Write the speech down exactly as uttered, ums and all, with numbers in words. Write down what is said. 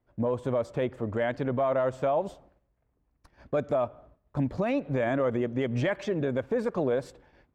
most of us take for granted about ourselves. But the complaint then, or the, the objection to the physicalist,